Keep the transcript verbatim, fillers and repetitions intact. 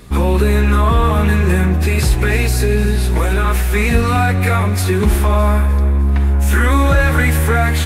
Holding on in empty spaces when I feel like I'm too far. Through every fraction